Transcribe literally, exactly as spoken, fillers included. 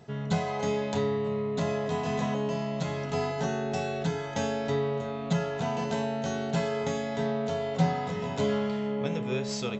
When the verse sort of